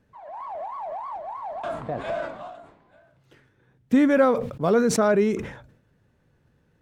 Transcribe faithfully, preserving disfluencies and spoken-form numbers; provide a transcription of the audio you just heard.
தீவிர வலதுசாரி